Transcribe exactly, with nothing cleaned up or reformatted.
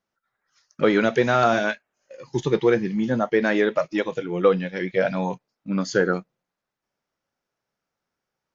Oye, una pena, justo que tú eres del Milan, una pena ayer el partido contra el Bologna, que vi que ganó uno cero.